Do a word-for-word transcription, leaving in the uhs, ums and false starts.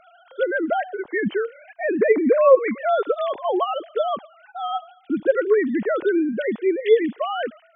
They're back to the future, and they know because of a lot of stuff, uh, specifically because it is nineteen eighty-five.